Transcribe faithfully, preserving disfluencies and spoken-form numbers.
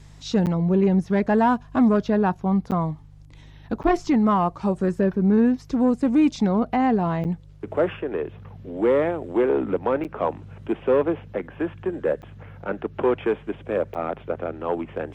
shown on Williams-Regala and Roger Lafontaine. A question mark hovers over moves towards a regional airline. The question is, where will the money come to service existing debts and to purchase the spare parts that are now essential?